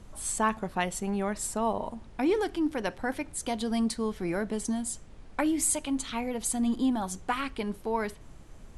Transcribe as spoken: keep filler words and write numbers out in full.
sacrificing your soul. Are you looking for the perfect scheduling tool for your business? Are you sick and tired of sending emails back and forth,